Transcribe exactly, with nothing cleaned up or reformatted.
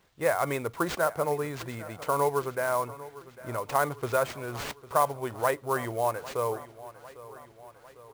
Yeah, I mean, the pre-snap penalties, the, the turnovers are down. You know, time of possession is probably right where you want it. So